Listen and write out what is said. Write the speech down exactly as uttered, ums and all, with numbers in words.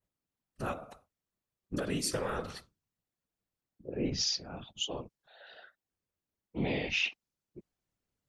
لا. باريس يا معلم. باريس يا خسارة. ماشي.